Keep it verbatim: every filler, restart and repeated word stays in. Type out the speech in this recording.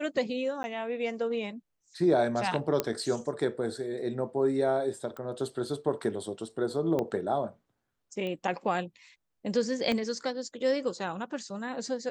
protegido, allá viviendo bien. Sí, además o sea, con protección porque pues eh, él no podía estar con otros presos porque los otros presos lo pelaban. Sí, tal cual. Entonces, en esos casos que yo digo, o sea, una persona, eso, eso,